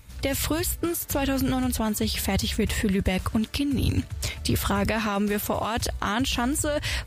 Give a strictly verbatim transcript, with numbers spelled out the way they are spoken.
der frühestens zweitausendneunundzwanzig fertig wird für Lübeck und Kinnin. Die Frage haben wir vor Ort Arndt Schanze